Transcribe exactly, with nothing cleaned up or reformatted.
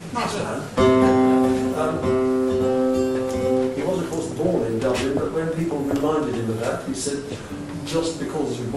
Nice man. Um, he was, of course, born in Dublin, but when people reminded him of that, he said, just because you're born